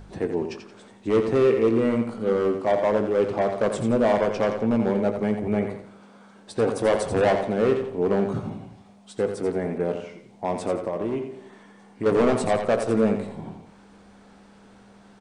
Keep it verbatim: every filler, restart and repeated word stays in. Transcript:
թե ոչ։ Եթե ելի ենք կատարելու այդ հատկացումները, առաջարկում եմ, օրինակ մենք ունենք ստեղծված հողակներ, որոնք ստեղծվել են դեռ անցյալ տարի, եւ որոնց հատկացրել ենք